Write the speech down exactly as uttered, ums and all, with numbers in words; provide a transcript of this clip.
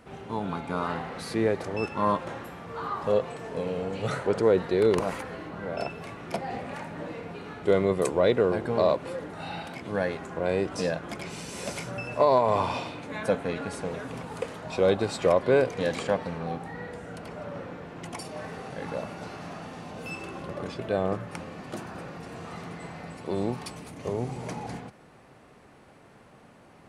Oh my god. See, I told you. Uh, uh oh. What do I do? Yeah. Do I move it right or up? Right. Right? Yeah. Oh. It's okay, you can still. Should I just drop it? Yeah, just drop it in the loop. There you go. Push it down. Ooh. Ooh.